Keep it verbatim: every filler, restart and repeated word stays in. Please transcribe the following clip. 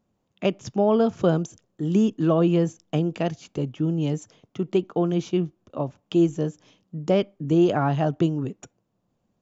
At smaller firms, lead lawyers encourage their juniors to take ownership of cases that they are helping with.